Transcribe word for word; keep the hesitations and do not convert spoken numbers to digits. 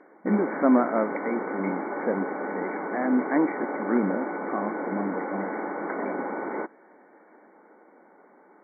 In the summer of eighteen seventy-six, an anxious rumour passed among the Vice